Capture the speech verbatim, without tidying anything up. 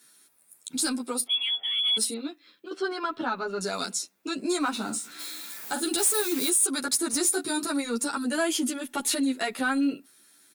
czy tam po prostu filmy, no to nie ma prawa zadziałać. No nie ma szans. A tymczasem jest sobie ta czterdziesta piąta minuta, a my dalej siedzimy wpatrzeni w ekran,